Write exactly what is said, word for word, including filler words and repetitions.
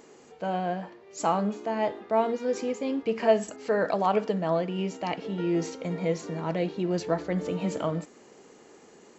the songs that Brahms was using, because for a lot of the melodies that he used in his sonata, he was referencing his own.